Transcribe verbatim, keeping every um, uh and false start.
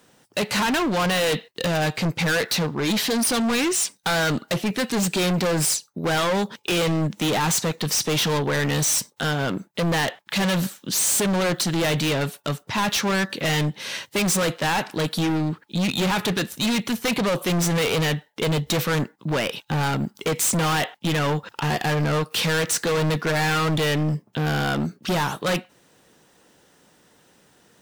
I kind of want to uh, compare it to Reef in some ways. Um, I think that this game does well in the aspect of spatial awareness, um, and that kind of similar to the idea of, of patchwork and things like that. Like you, you, you have to, you have to think about things in a in a in a different way. Um, it's not, you know, I, I don't know, carrots go in the ground and um, yeah, like.